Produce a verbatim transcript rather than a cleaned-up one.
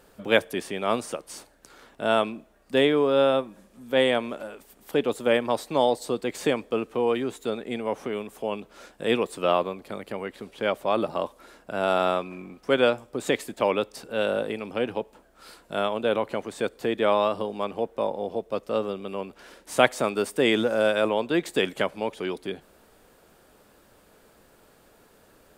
brett i sin ansats. Det är ju V M, friidrotts-V M här snart, så ett exempel på just en innovation från idrottsvärlden kan kanske exemplifiera för alla här. Skedde på sextiotalet inom höjdhopp. Uh, en del har kanske sett tidigare hur man hoppar och hoppat även med någon saxande stil uh, eller en dykstil kanske man också gjort i